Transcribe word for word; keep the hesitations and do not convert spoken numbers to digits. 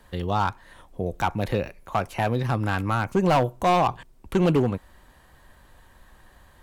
เลยว่าโหกลับมาเถอะพอดแคสต์ไม่ได้ทำนานมากซึ่งเราก็เพิ่งมาดูเหมือน